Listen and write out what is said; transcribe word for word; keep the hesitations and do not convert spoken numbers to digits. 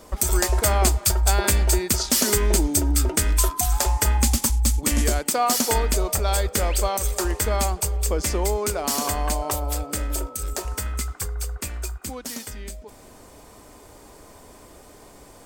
Africa, and it's true. We are talking about the plight of Africa for so long. Put it in.